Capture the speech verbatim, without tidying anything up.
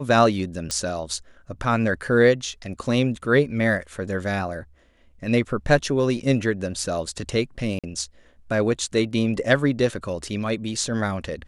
valued themselves upon their courage and claimed great merit for their valor, and they perpetually injured themselves to take pains by which they deemed every difficulty might be surmounted.